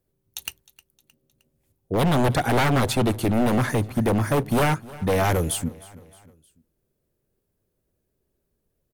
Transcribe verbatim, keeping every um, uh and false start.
Wannan wata alama ce da ke nuna mahaifi da mahaifiya da yaronsu.